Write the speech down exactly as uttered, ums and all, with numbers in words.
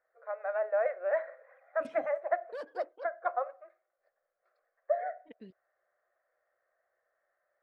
bekommen aber Läuse. Haben wir halt das nicht bekommen.